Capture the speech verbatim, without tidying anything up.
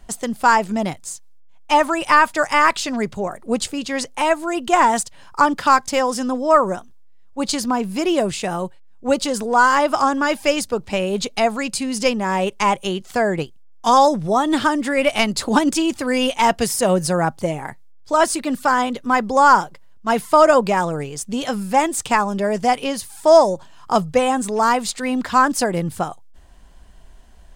less than five minutes. Every After Action Report, which features every guest on Cocktails in the War Room, which is my video show, which is live on my Facebook page every Tuesday night at eight thirty. All one hundred twenty-three episodes are up there. Plus, you can find my blog, my photo galleries, the events calendar that is full of bands' live stream concert info.